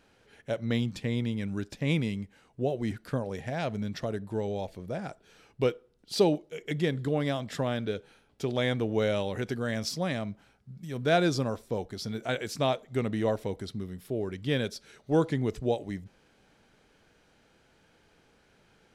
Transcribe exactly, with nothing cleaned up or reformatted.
at maintaining and retaining what we currently have, and then try to grow off of that. But so again, going out and trying to to land the well or hit the grand slam, you know, that isn't our focus, and it, it's not going to be our focus moving forward. Again, it's working with what we've